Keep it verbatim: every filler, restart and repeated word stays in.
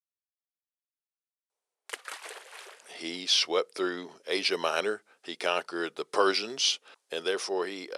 He swept through Asia Minor. He conquered the Persians, and therefore he